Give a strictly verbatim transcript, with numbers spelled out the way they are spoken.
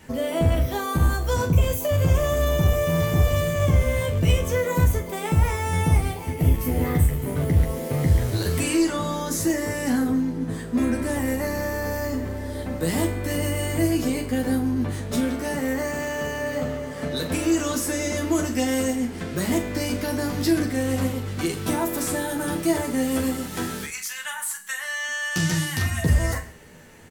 लकीरों से हम मुड़ गए, बहते ये कदम जुड़ गए, लकीरों से मुड़ गए, बहते कदम जुड़ गए, ये क्या फसाना क्या गए।